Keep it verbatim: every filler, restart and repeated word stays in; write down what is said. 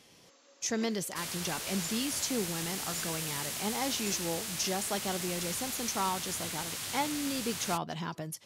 Tremendous acting job. And these two women are going at it. And as usual, just like out of the O J Simpson trial, just like out of any big trial that happens,